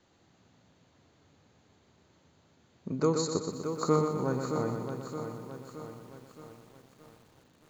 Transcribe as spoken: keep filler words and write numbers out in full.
Доступ к Wi-Fi.